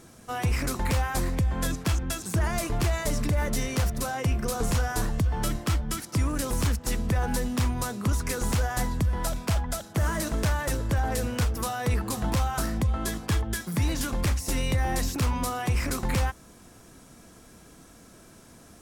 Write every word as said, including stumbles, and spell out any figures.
В моих руках, заикаясь, глядя я в твои глаза, втюрился в тебя, но не могу сказать. Таю, таю, таю на твоих губах, вижу, как сияешь на моих руках.